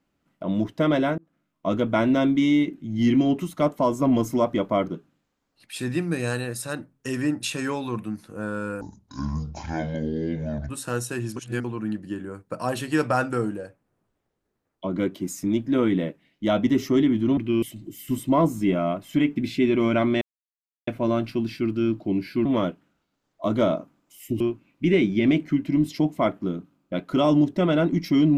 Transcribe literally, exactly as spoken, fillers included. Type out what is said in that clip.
Ya muhtemelen aga benden bir yirmi otuz kat fazla muscle up yapardı. Bir şey diyeyim mi? Yani sen evin şeyi olurdun. Evin kralı olurdun. Sense hizmetçi olurdun gibi geliyor. Aynı şekilde ben de öyle. Aga kesinlikle öyle. Ya bir de şöyle bir durumdu. Sus- Susmazdı ya. Sürekli bir şeyleri öğrenmeye falan çalışırdı, konuşurdu var. Aga sus. Bir de yemek kültürümüz çok farklı. Ya kral muhtemelen üç öğün